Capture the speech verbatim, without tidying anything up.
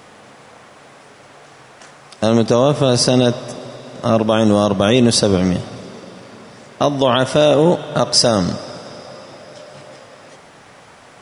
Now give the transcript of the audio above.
المتوفى سنة أربع وأربعين وسبعمائة. الضعفاء أقسام: